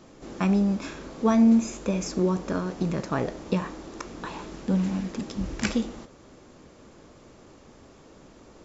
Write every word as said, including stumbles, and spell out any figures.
I mean once there's water in the toilet ya !aiya! don't know what I'm thinking okay